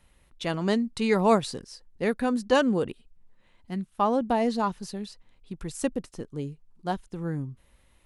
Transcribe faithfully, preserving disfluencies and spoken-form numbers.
"Gentlemen, to your horses! There comes Dunwoodie!" And, followed by his officers, he precipitately left the room.